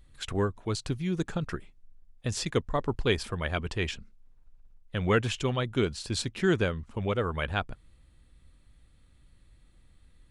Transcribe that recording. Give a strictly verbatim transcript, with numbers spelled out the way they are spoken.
Next work was to view the country, and seek a proper place for my habitation, and where to stow my goods to secure them from whatever might happen.